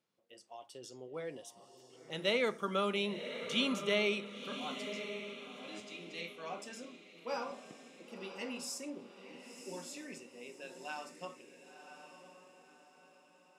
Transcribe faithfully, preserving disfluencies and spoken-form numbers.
is Autism Awareness Month. And they are promoting Jean's Day for Autism. What is Jean's Day for Autism? Well, it can be any single day or series of days that allows company